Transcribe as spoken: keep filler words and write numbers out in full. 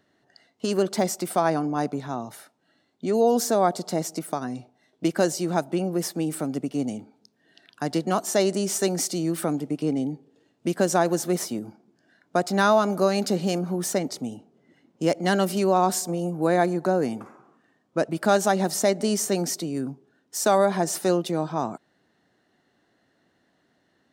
He will testify on my behalf. You also are to testify, because you have been with me from the beginning. I did not say these things to you from the beginning, because I was with you. But now I'm going to him who sent me. Yet none of you asked me, where are you going? But because I have said these things to you, sorrow has filled your heart.